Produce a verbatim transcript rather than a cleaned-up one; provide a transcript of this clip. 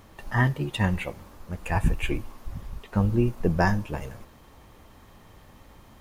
Andy Tantrum, McCafferty to complete the band line-up.